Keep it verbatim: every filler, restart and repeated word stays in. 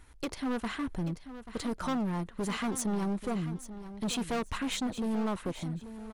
It however happened that her comrade was a handsome young Fleming, and she fell passionately in love with him,